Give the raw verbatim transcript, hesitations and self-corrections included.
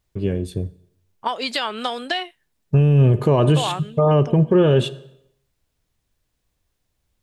여기야 이제. 아, 이제 안 나온대? 음, 그 또 안, 아저씨가 또, 똥꼬리 아저씨